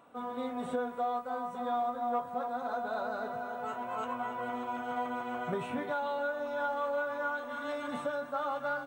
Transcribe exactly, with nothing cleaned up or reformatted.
Sevdadan ziyanın yoksa qanabət Müşfiq ağlayan sevdadan